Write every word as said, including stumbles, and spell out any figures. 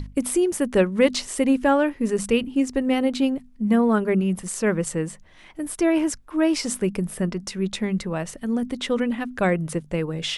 It seems that the rich city feller whose estate he's been managing no longer needs his services, and Sterry has graciously consented to return to us and let the children have gardens if they wish.